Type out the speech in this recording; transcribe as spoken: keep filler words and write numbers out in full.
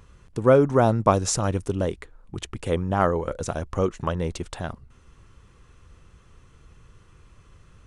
The road ran by the side of the lake, which became narrower as I approached my native town.